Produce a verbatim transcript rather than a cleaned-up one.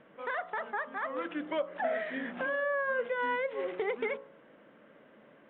Oh, God.